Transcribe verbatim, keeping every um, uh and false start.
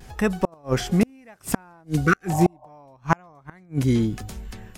مراقب باش، میرقصند بعضی با هر آهنگی.